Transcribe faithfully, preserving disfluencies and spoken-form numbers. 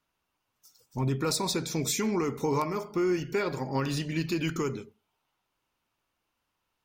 En déplaçant cette fonction, le programmeur peut y perdre en lisibilité du code.